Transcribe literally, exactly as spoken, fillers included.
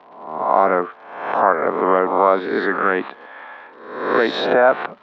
auto part of the road was, is a great, great step.